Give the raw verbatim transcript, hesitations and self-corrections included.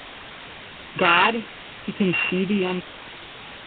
God, you can see the un-